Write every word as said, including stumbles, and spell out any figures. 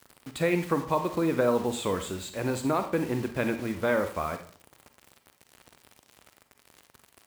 obtained from publicly available sources and has not been independently verified,